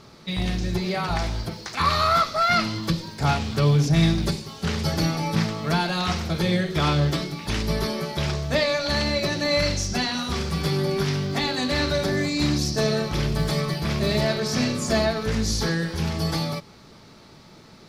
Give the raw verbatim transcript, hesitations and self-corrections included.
Into the yard, caught those hens right off of their garden. They're laying eggs now, and they never used to, ever since that rooster